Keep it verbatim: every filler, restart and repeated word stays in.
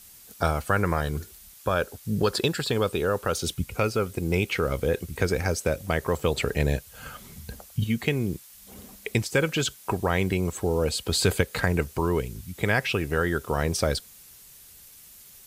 uh, friend of mine. But what's interesting about the AeroPress is because of the nature of it, because it has that microfilter in it, you can, instead of just grinding for a specific kind of brewing, you can actually vary your grind size